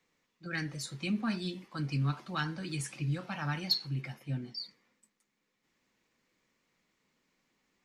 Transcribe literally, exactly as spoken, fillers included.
Durante su tiempo allí continuó actuando y escribió para varias publicaciones.